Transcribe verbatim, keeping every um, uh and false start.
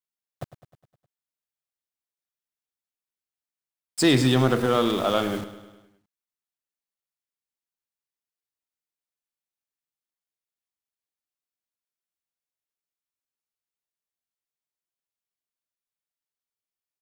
Sí, sí, yo me refiero al, al anime.